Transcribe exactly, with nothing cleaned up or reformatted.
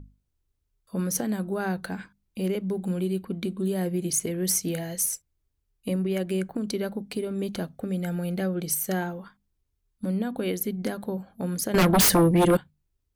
Omusana gwaka era ebbugumu liri ku diguli abiri Celsius. Embuyaga ekuntira ku kilomita kkumi na mwenda buli ssaawa. Mu nnaku eziddako omusana gusuubirwa.